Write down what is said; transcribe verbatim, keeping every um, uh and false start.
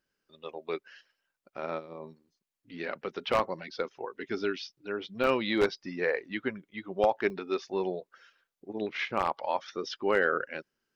in the middle, but um, yeah, but the chocolate makes up for it because there's there's no U S D A. You can you can walk into this little little shop off the square and